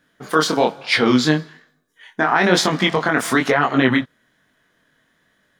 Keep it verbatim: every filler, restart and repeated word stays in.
First of all, chosen. Now, I know some people kind of freak out when they read